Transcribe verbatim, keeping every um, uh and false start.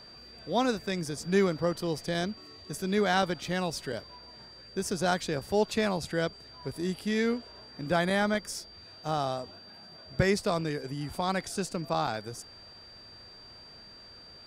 One of the things that's new in Pro Tools ten is the new Avid channel strip. This is actually a full channel strip with E Q and dynamics uh, based on the, the Euphonics System five. This